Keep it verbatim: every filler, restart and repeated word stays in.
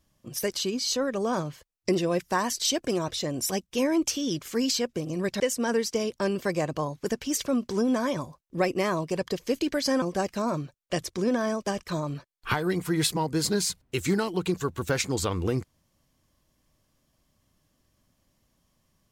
that she's sure to love. Enjoy fast shipping options like guaranteed free shipping and return this Mother's Day unforgettable with a piece from Blue Nile. Right now, get up to fifty percent off dot com. That's Blue Nile dot com. Hiring for your small business? If you're not looking for professionals on LinkedIn,